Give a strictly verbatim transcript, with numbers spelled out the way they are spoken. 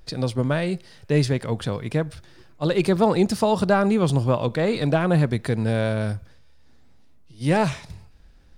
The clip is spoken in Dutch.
En dat is bij mij deze week ook zo. Ik heb, alle, ik heb wel een interval gedaan, die was nog wel oké. Okay. En daarna heb ik een... Uh, ja...